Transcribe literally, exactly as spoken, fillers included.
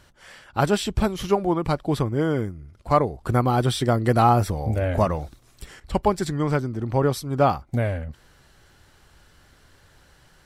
아저씨판 수정본을 받고서는 괄호 그나마 아저씨가 한 게 나아서 네. 괄호 첫 번째 증명사진들은 버렸습니다. 네.